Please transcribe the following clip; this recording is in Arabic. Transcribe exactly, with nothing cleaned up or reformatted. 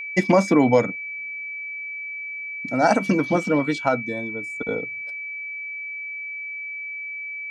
إيه في مصر وبره. انا عارف ان في مصر مفيش حد يعني، بس